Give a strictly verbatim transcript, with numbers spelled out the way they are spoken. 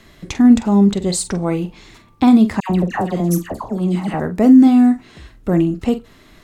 returned home to destroy any kind of evidence that Colleen had ever been there, burning pictures,